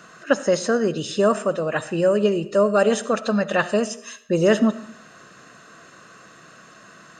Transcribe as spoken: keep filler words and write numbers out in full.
En este proceso dirigió, fotografió y editó varios cortometrajes, vídeos musicales